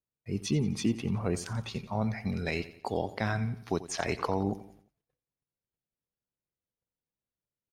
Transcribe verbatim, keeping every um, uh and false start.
你知唔知點去沙田安慶里嗰間缽仔糕